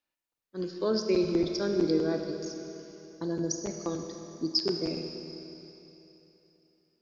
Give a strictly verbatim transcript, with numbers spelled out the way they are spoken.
On the first day he returned with a rabbit, and on the second with two birds.